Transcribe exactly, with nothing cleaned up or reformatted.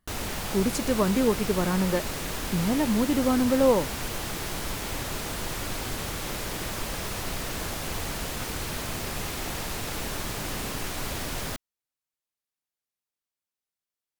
குடிச்சிட்டு வண்டி ஓட்டிட்டு வரானுங்க, மேல மோதிடுவானுங்களோ?